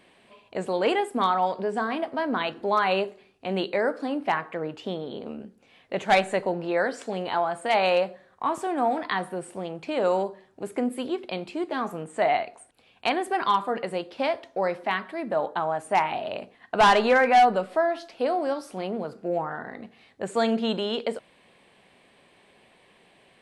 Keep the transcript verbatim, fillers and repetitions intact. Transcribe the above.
is the latest model designed by Mike Blythe and the Airplane Factory team. The Tricycle Gear Sling L S A, also known as the Sling two, was conceived in two thousand six and has been offered as a kit or a factory-built L S A. About a year ago, the first tailwheel sling was born. The Sling T D is